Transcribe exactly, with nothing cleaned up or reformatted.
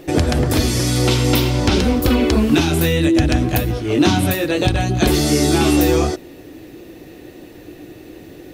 Na sai da gadan karke, na sai da gadan karke, na sayo